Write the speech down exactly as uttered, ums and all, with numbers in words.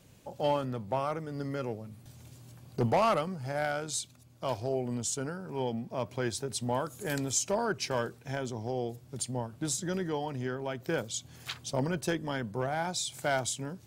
on the bottom and the middle one. The bottom has a hole in the center, a little uh, place that's marked, and the star chart has a hole that's marked. This is going to go on here like this. So I'm going to take my brass fastener,